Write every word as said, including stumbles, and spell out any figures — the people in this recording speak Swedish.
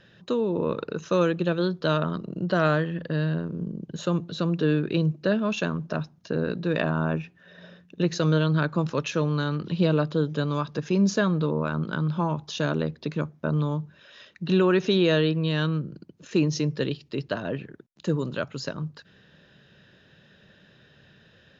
Då för gravida där eh, som, som du inte har känt att eh, du är liksom i den här komfortzonen hela tiden och att det finns ändå en, en hatkärlek till kroppen och glorifieringen finns inte riktigt där till hundra procent.